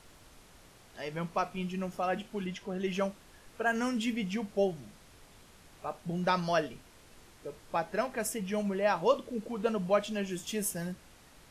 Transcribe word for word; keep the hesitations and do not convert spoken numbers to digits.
Aí vem um papinho de não falar de política ou religião pra não dividir o povo. Pra bunda mole. O patrão que assediou mulher a rodo com o cu dando bote na justiça, né?